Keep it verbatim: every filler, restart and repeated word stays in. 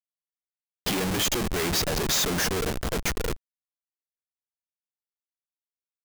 He understood race as a social and cultural